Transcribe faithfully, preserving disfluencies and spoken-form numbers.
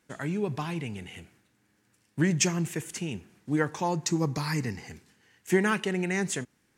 Are you abiding in him? Read John fifteen. We are called to abide in him. If you're not getting an answer,